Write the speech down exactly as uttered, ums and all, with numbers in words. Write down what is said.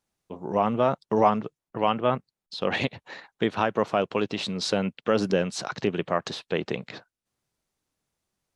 Rwanda, Rwanda, Rwanda, sorry, with high-profile politicians and presidents actively participating.